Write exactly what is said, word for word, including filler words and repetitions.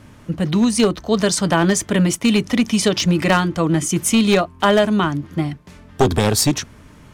Lampeduzi, odkoder so danes premestili tri tisoč migrantov na Sicilijo, alarmantne. Podbersič